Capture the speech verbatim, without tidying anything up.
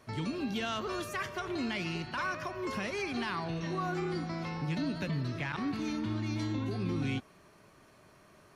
Dũng dở xác thân này ta không thể nào quên những tình cảm thiêng liêng của người